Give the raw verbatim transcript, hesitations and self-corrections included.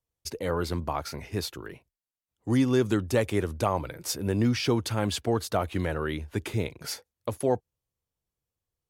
eras in boxing history. Relive their decade of dominance in the new Showtime sports documentary, The Kings, a four